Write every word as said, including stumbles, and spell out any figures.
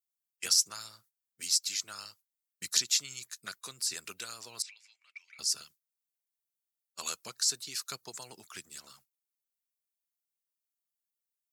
Jasná, výstižná, vykřičník na konci jen dodával slovům na důraze. Ale pak se dívka pomalu uklidnila.